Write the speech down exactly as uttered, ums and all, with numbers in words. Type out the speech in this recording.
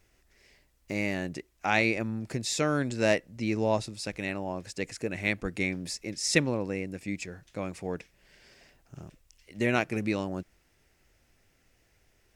And I am concerned that the loss of a second analog stick is going to hamper games in, similarly in the future going forward. Uh, they're not going to be the only ones.